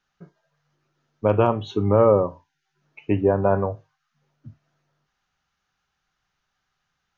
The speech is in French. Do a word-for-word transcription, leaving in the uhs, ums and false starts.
Madame se meurt, cria Nanon.